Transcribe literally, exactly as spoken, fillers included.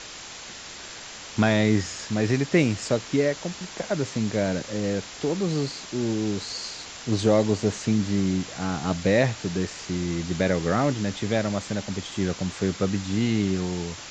Mas, mas ele tem, só que é complicado assim, cara. É, todos os, os, os jogos assim de a- aberto desse de Battleground, né, tiveram uma cena competitiva, como foi o P U B G,